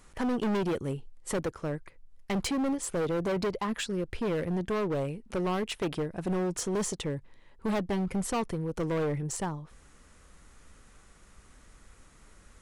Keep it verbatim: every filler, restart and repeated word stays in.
"Coming immediately," said the clerk, and two minutes later there did actually appear in the doorway the large figure of an old solicitor who had been consulting with the lawyer himself.